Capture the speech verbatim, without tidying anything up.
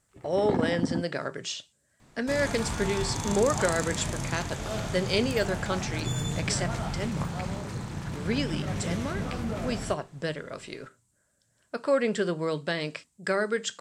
all lands in the garbage. Americans produce more garbage per capita than any other country except Denmark. Really, Denmark? We thought better of you. According to the World Bank, garbage